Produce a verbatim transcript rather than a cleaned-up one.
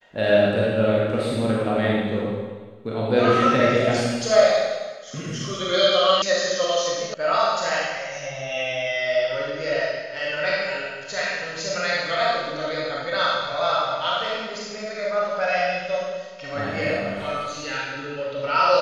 eh, per il prossimo regolamento, ovvero i Ah, centri che beh, sì, cam- cioè, scu- scusami, ho detto non nel senso l'ho sentito, però, cioè, eh, voglio dire, eh, non è, al- cioè, non mi sembra neanche corretto buttare via un campionato. Tra l'altro, a parte l'investimento che hai fatto per Hamilton, che voglio Eh, dire, per chiaro. quanto sia lui molto bravo,